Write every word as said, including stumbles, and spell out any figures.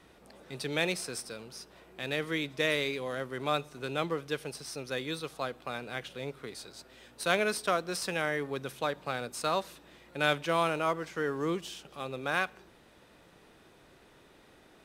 into many systems, and every day or every month the number of different systems that use a flight plan actually increases. So I'm going to start this scenario with the flight plan itself, and I've drawn an arbitrary route on the map